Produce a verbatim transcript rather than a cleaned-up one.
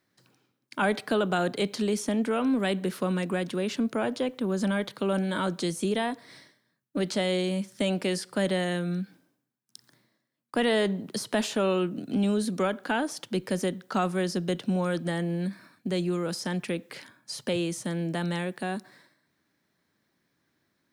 article about Italy syndrome right before my graduation project. It was an article on Al Jazeera, which I think is quite a quite a special news broadcast because it covers a bit more than the Eurocentric space and America.